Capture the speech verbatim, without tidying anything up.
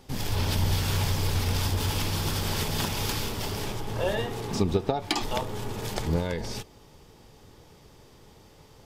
Som za tak? Nice.